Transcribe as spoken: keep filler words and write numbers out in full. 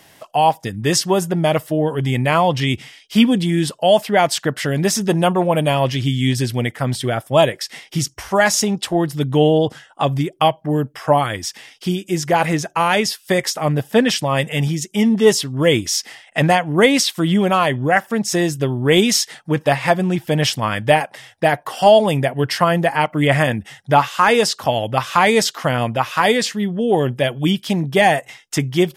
often. This was the metaphor or the analogy he would use all throughout Scripture. And this is the number one analogy he uses when it comes to athletics. He's pressing towards the goal of the upward prize. He has got his eyes fixed on the finish line, and he's in this race. And that race for you and I references the race with the heavenly finish line, that, that calling that we're trying to apprehend, the highest call, the highest crown, the highest reward that we can get to give